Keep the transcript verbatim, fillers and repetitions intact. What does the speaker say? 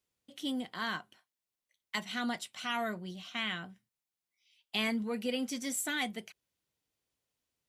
waking up of how much power we have, and we're getting to decide the